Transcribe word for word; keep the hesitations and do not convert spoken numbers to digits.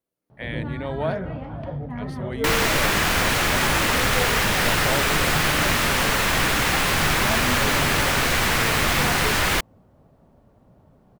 And you know what? That's the way you